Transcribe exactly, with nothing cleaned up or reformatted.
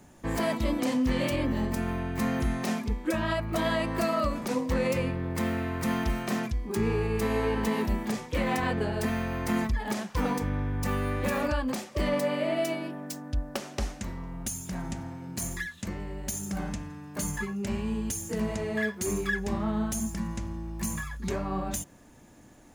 Setting in linen, you drive my coat away. We're living together, and I hope you're gonna stay. Shine and shimmer beneath everyone. You're